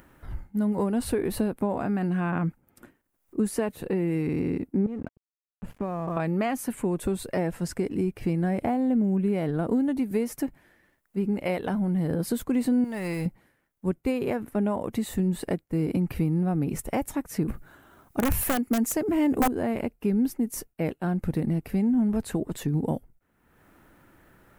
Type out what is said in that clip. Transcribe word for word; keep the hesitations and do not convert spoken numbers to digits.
nogle undersøgelser, hvor man har udsat øh, mænd for en masse fotos af forskellige kvinder i alle mulige aldre, uden at de vidste, hvilken alder hun havde. Så skulle de sådan øh, vurdere, hvornår de synes, at øh, en kvinde var mest attraktiv. Og der fandt man simpelthen ud af, at gennemsnitsalderen på den her kvinde, hun var toogtyve år.